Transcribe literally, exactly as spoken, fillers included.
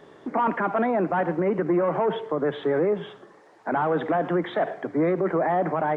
DuPont Company invited me to be your host for this series, and I was glad to accept to be able to add what I